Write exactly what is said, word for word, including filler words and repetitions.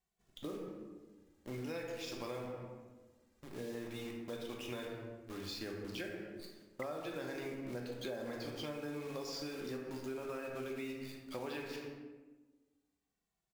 Dediler ki işte bana e, bir metro tünel projesi yapılacak. Daha önce de hani metro, yani metro tünellerinin nasıl yapıldığına dair böyle bir kabaca